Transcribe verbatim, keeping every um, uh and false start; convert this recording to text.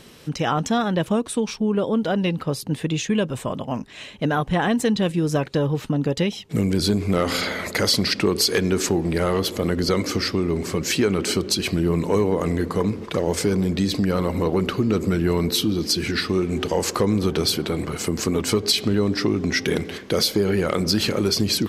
Im Theater, an der Volkshochschule und an den Kosten für die Schülerbeförderung. Im R P eins Interview sagte Hofmann-Göttich: Nun, wir sind nach Kassensturz Ende vorigen Jahres bei einer Gesamtverschuldung von vierhundertvierzig Millionen Euro angekommen. Darauf werden in diesem Jahr noch mal rund hundert Millionen zusätzliche Schulden draufkommen, sodass wir dann bei fünfhundertvierzig Millionen Schulden stehen. Das wäre ja an sich alles nicht so